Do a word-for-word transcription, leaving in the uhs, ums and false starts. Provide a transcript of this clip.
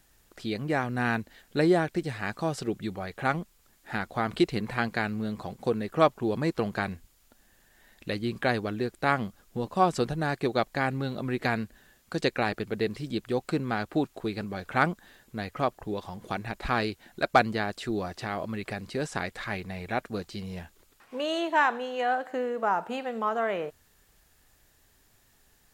เถียงยาวนานและยากที่จะหาข้อสรุปอยู่บ่อยครั้งหากความคิดเห็นทางการเมืองของคนในครอบครัวไม่ตรงกันและยิ่งใกล้วันเลือกตั้งหัวข้อสนทนาเกี่ยวกับการเมืองอเมริกันก็จะกลายเป็นประเด็นที่หยิบยกขึ้นมาพูดคุยกันบ่อยครั้งในครอบครัวของขวัญหัดไทยและปัญญาชัวชาวอเมริกันเชื้อสายไทยในรัฐเวอร์จิเนียมีค่ะมีเยอะคือแบบพี่เป็น moderate